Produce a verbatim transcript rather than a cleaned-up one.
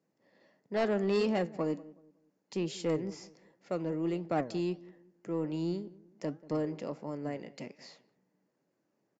Not only have politicians from the ruling party borne the brunt of online attacks.